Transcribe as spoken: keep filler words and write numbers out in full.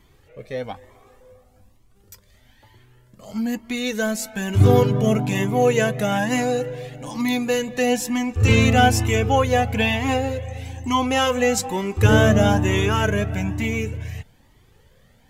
Ok, va. No me pidas perdón porque voy a caer. No me inventes mentiras que voy a creer. No me hables con cara de arrepentido.